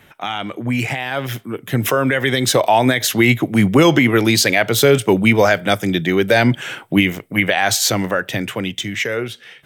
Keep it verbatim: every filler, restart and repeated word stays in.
Um, we have confirmed everything. So all next week we will be releasing episodes, but we will have nothing to do with them. We've we've asked some of our ten twenty-two shows